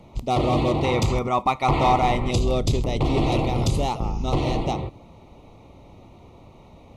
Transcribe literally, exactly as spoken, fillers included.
Дорогу ты выбрал, по которой не лучше дойти до конца. Но это